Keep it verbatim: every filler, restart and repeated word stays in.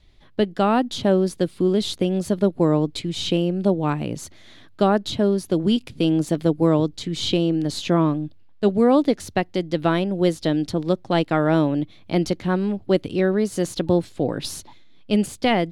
But God chose the foolish things of the world to shame the wise. God chose the weak things of the world to shame the strong. The world expected divine wisdom to look like our own and to come with irresistible force. Instead,